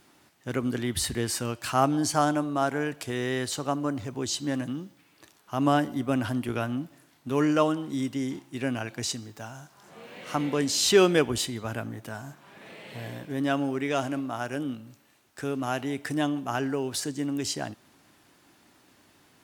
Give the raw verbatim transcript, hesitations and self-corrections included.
여러분들 입술에서 감사하는 말을 계속 한번 해보시면은 아마 이번 한 주간 놀라운 일이 일어날 것입니다. 한번 시험해 보시기 바랍니다. 예, 왜냐하면 우리가 하는 말은 그 말이 그냥 말로 없어지는 것이 아니에요.